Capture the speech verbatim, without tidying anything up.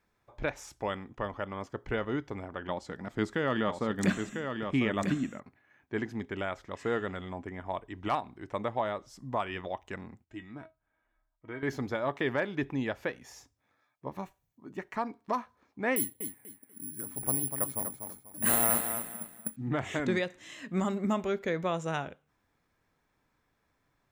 press på en, på en själv när man ska pröva ut de här jävla glasögonen. För jag ska göra glasögon, det ska jag göra glasögon hela tiden. Det är liksom inte läsglasögon eller någonting jag har ibland. Utan det har jag varje vaken timme. Och det är liksom så här, okej, okay, välj ditt nya face. Va, va? Jag kan, va? Nej! Jag får panik av sånt. Men, men... Du vet, man, man brukar ju bara så här...